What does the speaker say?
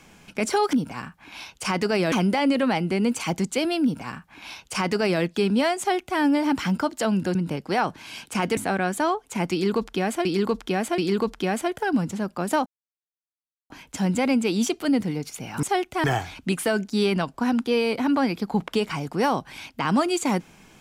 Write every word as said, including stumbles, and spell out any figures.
그러니까 초근이다. 자두가 열 단단으로 만드는 자두잼입니다. 자두가 열 개면 설탕을 한 반 컵 정도면 되고요. 자두 썰어서 자두 일곱 개와 설 일곱 개와 설 일곱 개와 설탕을 먼저 섞어서 전자레인지에 이십 분을 돌려주세요. 설탕 네. 믹서기에 넣고 함께 한번 이렇게 곱게 갈고요. 나머지 자두